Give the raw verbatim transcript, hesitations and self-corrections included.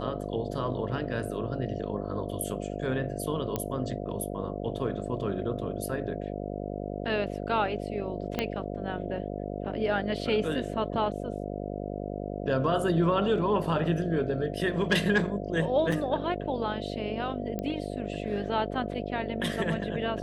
Saat, Oltağal, Orhan Gazi, Orhan Elili, Orhan'a otostopçuluk öğret. Sonra da Osmancıklı Osman'a otoydu, fotoydu, lotoydu say dök. Evet, gayet iyi oldu. Tek attın hem de. Ha- Yani Böyle şeysiz, hatasız. ya bazen yuvarlıyorum ama fark edilmiyor demek ki bu beni mutlu etti. Onun o hype olan şey ya. Dil sürüşüyor. Zaten tekerlemenin amacı biraz